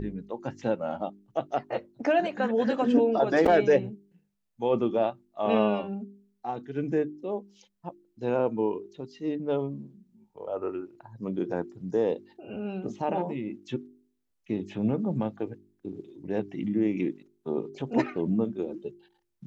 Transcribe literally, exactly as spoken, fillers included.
지금 똑같잖아. 그러니까 모두가 좋은 아, 거지. 내가 내 모두가. 어, 음. 아 그런데 또 내가 뭐 좋지 있는 말을 하는 것 같은데 음, 또 사람이 뭐. 주, 주는 것만큼 그 우리한테 인류에게 그 축복도 없는 것 같아.